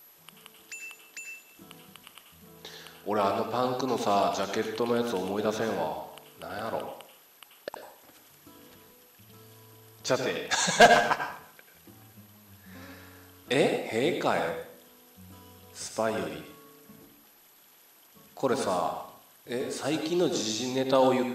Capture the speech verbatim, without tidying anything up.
俺あのパンクのさジャケットのやつ思い出せんわ。なんやろちゃてえへえかえスパイよりこれさえ最近の時事ネタを言って